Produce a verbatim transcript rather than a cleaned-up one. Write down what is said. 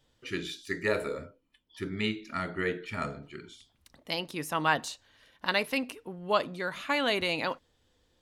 together to meet our great challenges. Thank you so much. And I think what you're highlighting,